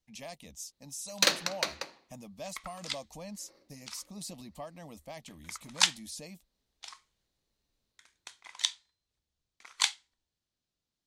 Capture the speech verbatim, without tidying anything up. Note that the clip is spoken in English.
jackets, and so much more. And the best part about Quince, they exclusively partner with factories committed to safe,